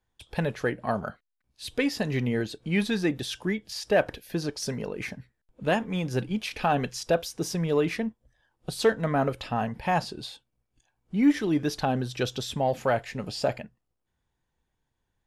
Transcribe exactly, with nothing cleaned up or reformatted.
Penetrate armor. Space Engineers uses a discrete stepped physics simulation. That means that each time it steps the simulation, a certain amount of time passes. Usually this time is just a small fraction of a second.